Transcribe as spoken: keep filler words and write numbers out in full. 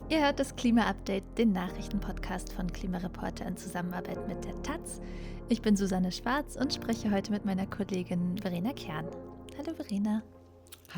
Ihr hört das Klima-Update, den Nachrichtenpodcast von Klimareporter in Zusammenarbeit mit der Taz. Ich bin Susanne Schwarz und spreche heute mit meiner Kollegin Verena Kern. Hallo Verena.